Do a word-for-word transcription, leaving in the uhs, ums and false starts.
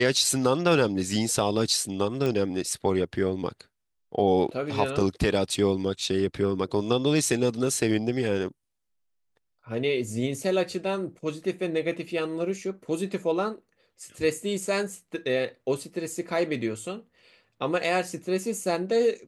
açısından da önemli, zihin sağlığı açısından da önemli spor yapıyor olmak. O Tabii canım. haftalık teri atıyor olmak, şey yapıyor olmak. Ondan dolayı senin adına sevindim yani. Hani zihinsel açıdan pozitif ve negatif yanları şu. Pozitif olan, stresliysen st- e, o stresi kaybediyorsun. Ama eğer stresizsen de